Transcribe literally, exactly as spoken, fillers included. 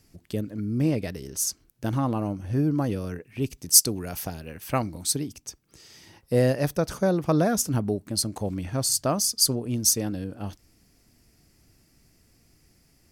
boken Megadeals. Den handlar om hur man gör riktigt stora affärer framgångsrikt. Efter att själv ha läst den här boken som kom i höstas så inser jag nu att